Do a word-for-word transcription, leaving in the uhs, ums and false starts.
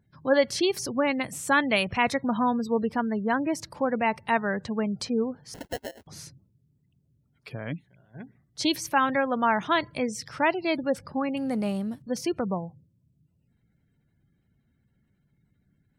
Will the Chiefs win Sunday? Patrick Mahomes will become the youngest quarterback ever to win two Super Bowls. Okay. Chiefs founder Lamar Hunt is credited with coining the name the Super Bowl.